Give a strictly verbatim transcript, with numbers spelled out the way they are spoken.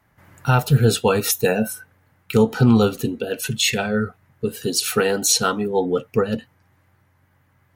After his wife's death, Gilpin lived in Bedfordshire with his friend Samuel Whitbread.